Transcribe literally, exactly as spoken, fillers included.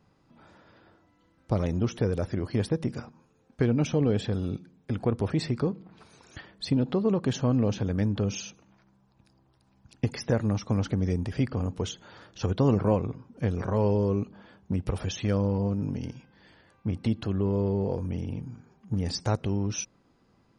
para la industria de la cirugía estética. Pero no solo es el, el cuerpo físico, sino todo lo que son los elementos externos con los que me identifico, ¿no? Pues sobre todo el rol, el rol, mi profesión, mi, mi título, mi mi estatus.